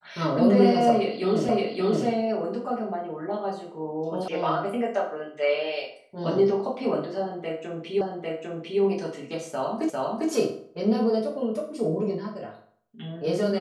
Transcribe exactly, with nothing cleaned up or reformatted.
어 원룸에서. 근데 음. 요새 음. 요새 원두 가격 많이 올라 가지고 어 되게 어. 망하게 생겼다 그러는데 음. 언니도 커피 원두 사는데 좀 비용 사는데 좀 비용이 더 들겠어? 그 그치. 옛날보다 쪼끔 쪼끔씩 오르긴 하더라. 음. 예전에